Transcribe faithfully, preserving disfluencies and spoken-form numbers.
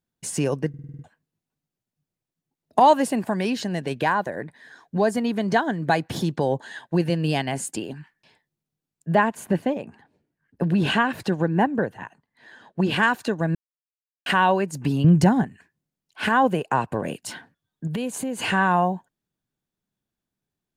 sealed the... All this information that they gathered wasn't even done by people within the N S D. That's the thing. We have to remember that. We have to remember how it's being done, how they operate. This is how